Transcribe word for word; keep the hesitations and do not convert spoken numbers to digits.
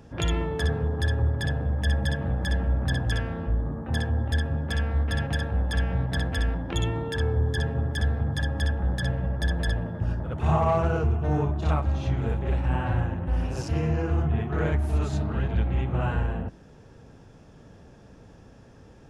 And a part of the pork chop that you left behind has given me breakfast and rendered me blind.